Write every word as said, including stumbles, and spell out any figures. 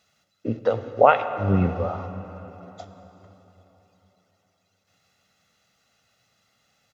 The White River